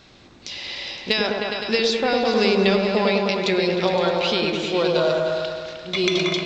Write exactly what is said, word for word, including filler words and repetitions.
Now, there's probably no point in doing O R P for the, the